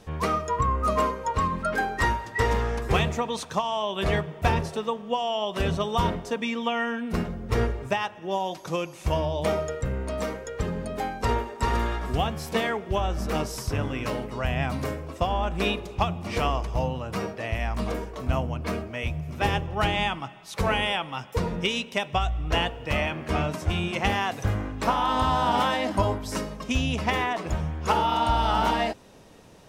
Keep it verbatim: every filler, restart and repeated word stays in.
When trouble's called and your back's to the wall, there's a lot to be learned. That wall could fall. Once there was a silly old ram, thought he'd punch a hole in the dam. No one could make that ram scram. He kept butting that dam 'cause he had high hopes. He had high